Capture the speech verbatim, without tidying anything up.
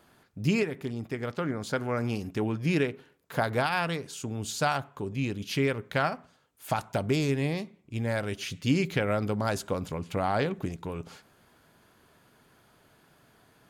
Dire che gli integratori non servono a niente vuol dire cagare su un sacco di ricerca fatta bene in R C T, che è Randomized Control Trial, quindi col